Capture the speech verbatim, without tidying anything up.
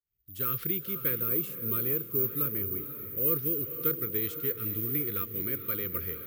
جعفری کی پیدائش ملیرکوٹلا میں ہوئی اور وہ اتر پردیش کے اندرونی علاقوں میں پلے بڑھے۔